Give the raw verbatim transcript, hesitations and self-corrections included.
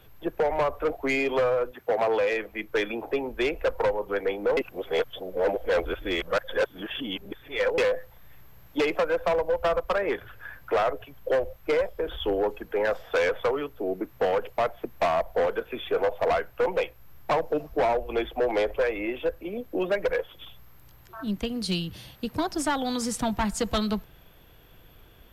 de forma tranquila, de forma leve, para ele entender que a prova do Enem não vamos temos esse processo de chip, se é ou é, e aí fazer essa aula voltada para eles. Claro que qualquer pessoa que tem acesso ao YouTube pode participar, pode assistir a nossa live também. O público-alvo nesse momento é a EJA e os egressos. Entendi. E quantos alunos estão participando do